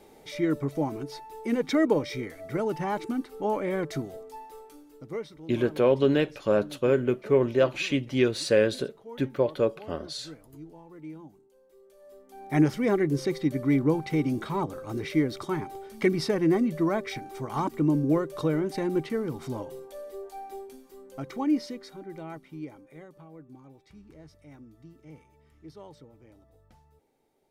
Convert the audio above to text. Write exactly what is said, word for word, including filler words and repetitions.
shear performance in a turbo shear, drill attachment, or air tool. Il est ordonné prêtre le pour l'archidiocèse du Port-au-Prince. And a three hundred sixty degree rotating collar on the shear's clamp can be set in any direction for optimum work clearance and material flow. A twenty-six hundred R P M air-powered Model T S M D A is also available.